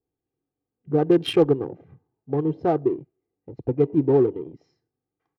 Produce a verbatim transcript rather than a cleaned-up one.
Breaded stroganoff, monusabe, and spaghetti bolognese.